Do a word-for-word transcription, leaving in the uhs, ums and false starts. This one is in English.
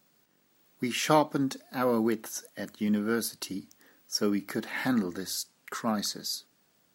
We sharpened our wits at university so we could handle this crisis.